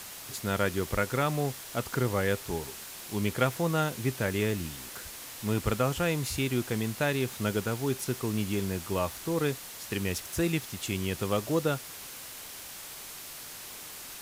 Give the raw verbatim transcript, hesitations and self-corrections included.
на радиопрограмму «Открывая Тору». У микрофона Виталий Алиик. Мы продолжаем серию комментариев на годовой цикл недельных глав Торы, стремясь к цели в течение этого года